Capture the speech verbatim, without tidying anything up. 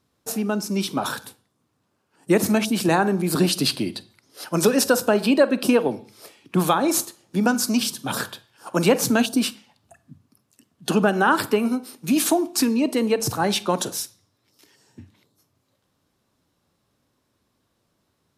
wie man es nicht macht. Jetzt möchte ich lernen, wie es richtig geht. Und so ist das bei jeder Bekehrung. Du weißt, wie man es nicht macht. Und jetzt möchte ich drüber nachdenken, wie funktioniert denn jetzt Reich Gottes?